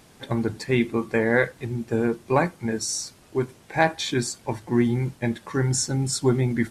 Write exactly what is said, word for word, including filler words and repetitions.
On the table there in the blackness with patches of green and crimson swimming before